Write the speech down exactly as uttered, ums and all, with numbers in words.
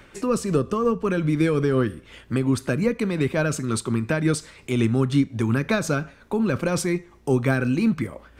Esto ha sido todo por el video de hoy. Me gustaría que me dejaras en los comentarios el emoji de una casa con la frase hogar limpio.